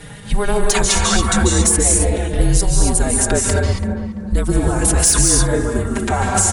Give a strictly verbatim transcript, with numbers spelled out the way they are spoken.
You are not tempted to do what I say. It is only as I expected. Nevertheless, I swear I will make the facts.